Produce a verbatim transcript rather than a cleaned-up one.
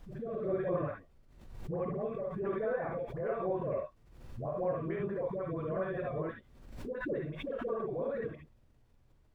କରିପାରୁନାହିଁ ଭୋଟ ପ୍ରତିଯୋଗିତାରେ ଆମ ଖେଳ କୌଶଳ ଆପଣ ବିରୋଧୀ ପକ୍ଷକୁ ଜଣାଇ ଦେଲା ଭଳି ବିଶେଷ ଗଲେ